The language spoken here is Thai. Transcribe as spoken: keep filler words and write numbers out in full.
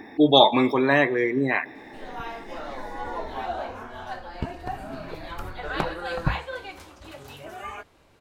กูบอกมึงคนแรกเลยเนี่ย